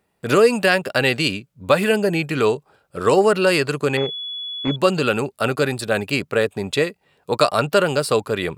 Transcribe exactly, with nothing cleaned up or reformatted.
Rowing tank అనేది బహిరంగ నీటిలో రోవర్ల ఎదుర్కొనే ఇబ్బందులను అనుకరించడానికి ప్రయత్నించే ఒక అంతరంగ సౌకర్యం.